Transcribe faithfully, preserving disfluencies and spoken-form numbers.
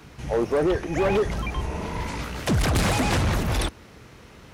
Oh, he's right here. He's right here.